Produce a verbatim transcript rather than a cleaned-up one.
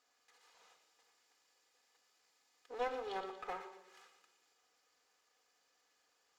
Ням-нямка.